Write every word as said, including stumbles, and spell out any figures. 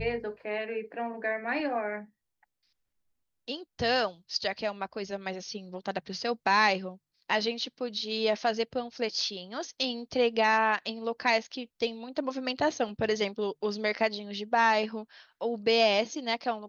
eu quero ir para um lugar maior. Então, já que é uma coisa mais assim voltada para o seu bairro, a gente podia fazer panfletinhos e entregar em locais que tem muita movimentação, por exemplo, os mercadinhos de bairro, ou o B S, né, que é um